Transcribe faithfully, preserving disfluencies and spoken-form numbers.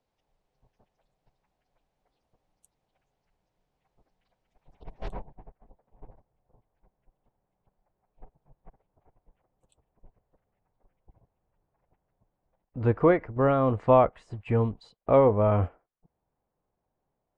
The quick brown fox jumps over